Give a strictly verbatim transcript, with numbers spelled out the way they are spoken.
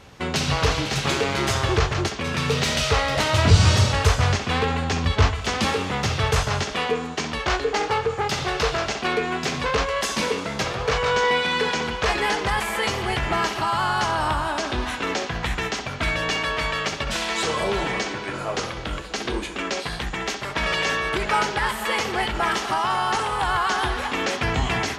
Messing with my heart.